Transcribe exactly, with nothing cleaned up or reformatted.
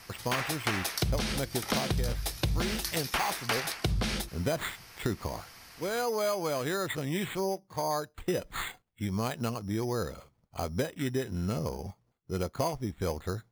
our sponsors who help make this podcast free and possible, and that's TrueCar. Well, well, well, here are some useful car tips you might not be aware of. I bet you didn't know that a coffee filter